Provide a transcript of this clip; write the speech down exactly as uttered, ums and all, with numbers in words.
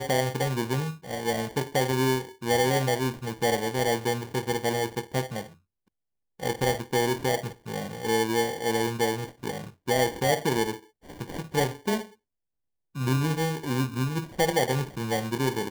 falan filan dedim. E, yani çok fazla bir zarar vermediği için iki arabada herhalde döndü sesleri falan çok takmadım. E, trafikte öyle şey yapmıştım yani. Öyle öyle indirmişti yani. Ya şey yapıyoruz. Sık sık trafikte bildiğiniz bildiğiniz dışarıda adam üstünden biliyoruz.